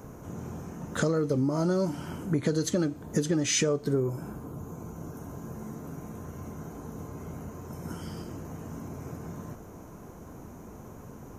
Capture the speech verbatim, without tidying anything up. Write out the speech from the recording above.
color the mono, because it's gonna it's gonna show through.